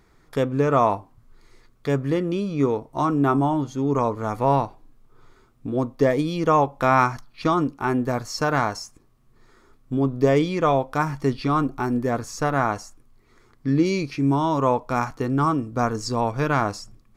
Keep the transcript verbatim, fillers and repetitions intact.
قبله را، قبله نی و آن نماز او را روا. مدعی را قحط جان اندر سر است، مدعی را قحط جان اندر سر است، لیک ما را قحط نان بر ظاهر است.